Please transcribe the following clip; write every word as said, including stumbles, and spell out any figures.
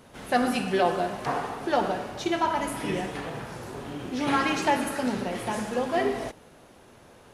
Să nu zic blogger. Blogger. Cineva care scrie. Jurnaliștii a zis că nu vrei, dar blogger